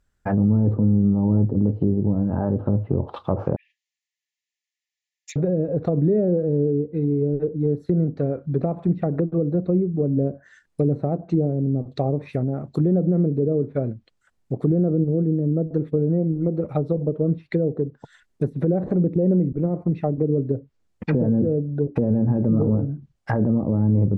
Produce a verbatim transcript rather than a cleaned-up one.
معلومات من المواد التي يجب أن أعرفها في وقت قصير. طب ليه يا ياسين انت بتعرف تمشي على الجدول ده طيب، ولا ولا ساعات يعني ما بتعرفش؟ يعني كلنا بنعمل جداول فعلا، وكلنا بنقول ان الماده الفلانيه من الماده هظبط وامشي كده وكده، بس في الاخر بتلاقينا مش بنعرف نمشي على الجدول ده. انت فعلا بت... فعلا هذا ما ب... هذا ما أعانيه